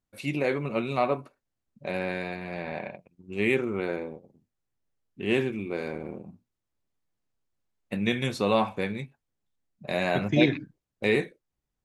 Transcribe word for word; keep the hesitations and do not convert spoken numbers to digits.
في لعيبه من اولين العرب، آه غير آه غير ال- آه، النني وصلاح، فاهمني؟ آه انا فاكر. كتير. ايه.